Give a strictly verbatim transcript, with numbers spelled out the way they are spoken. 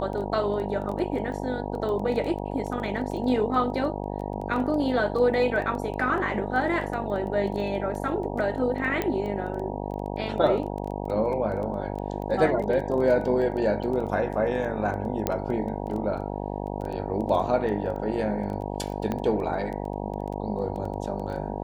từ từ giờ không ít thì nó từ từ bây giờ ít thì sau này nó sẽ nhiều hơn chứ. Ông cứ nghe lời tôi đi rồi ông sẽ có lại được hết á, xong rồi về nhà rồi sống cuộc đời thư thái vậy rồi an ủi. Đúng, đúng rồi, đúng rồi. Để chắc là để tôi tôi bây giờ tôi phải phải làm những gì bạn khuyên á, kiểu là rũ bỏ hết đi, giờ phải chỉnh chu lại con người mình, xong là